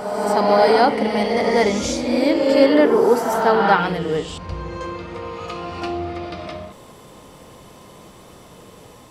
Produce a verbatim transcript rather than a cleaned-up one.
صبايا كرمال نقدر نشيل كل الرؤوس السوداء عن الوجه.